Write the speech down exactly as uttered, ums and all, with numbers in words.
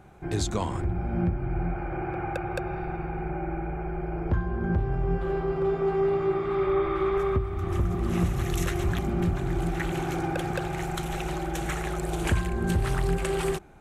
is gone.